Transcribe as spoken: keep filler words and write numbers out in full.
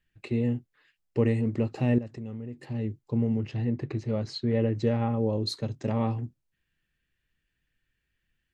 que, por ejemplo, acá de Latinoamérica hay como mucha gente que se va a estudiar allá o a buscar trabajo.